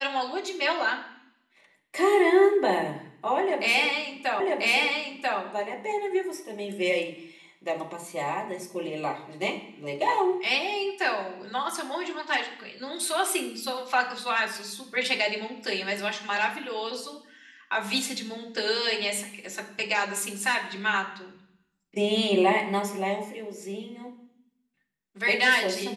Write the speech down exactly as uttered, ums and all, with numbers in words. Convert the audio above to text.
uma lua de mel lá. Caramba! Olha, você, é, então, olha, você, é, então. Vale a pena, viu? Você também ver aí, dar uma passeada, escolher lá, né? Legal. É, então. Nossa, eu morro de vontade. Não sou assim, sou, falo que eu sou, ah, sou super chegada em montanha, mas eu acho maravilhoso a vista de montanha, essa, essa pegada assim, sabe? De mato. Sim, lá, nossa, lá é um friozinho. Verdade.